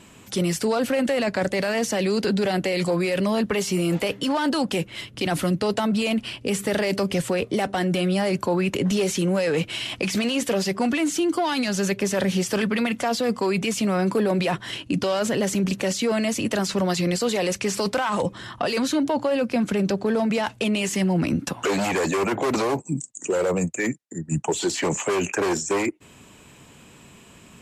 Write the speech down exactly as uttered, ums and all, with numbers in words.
quien estuvo al frente de la cartera de salud durante el gobierno del presidente Iván Duque, quien afrontó también este reto que fue la pandemia del COVID diecinueve. Exministro, se cumplen cinco años desde que se registró el primer caso de COVID diecinueve en Colombia y todas las implicaciones y transformaciones sociales que esto trajo. Hablemos un poco de lo que enfrentó Colombia en ese momento. Pues mira, yo recuerdo claramente, mi posesión fue el tres de